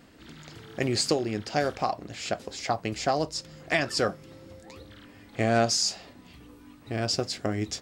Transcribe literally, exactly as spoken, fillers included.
And you stole the entire pot when the chef was chopping shallots? Answer! Yes. Yes, that's right.